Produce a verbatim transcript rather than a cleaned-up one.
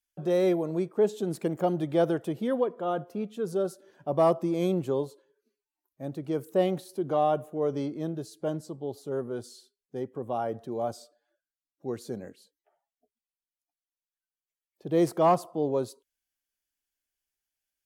A day when we Christians can come together to hear what God teaches us about the angels and to give thanks to God for the indispensable service they provide to us poor sinners. Today's gospel was